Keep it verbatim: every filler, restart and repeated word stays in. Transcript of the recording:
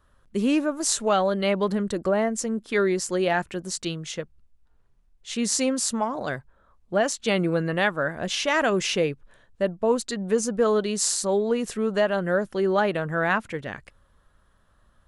The heave of a swell enabled him to glance in curiously after the steamship. She seemed smaller, less genuine than ever, a shadow shape that boasted visibility solely through that unearthly light on her afterdeck.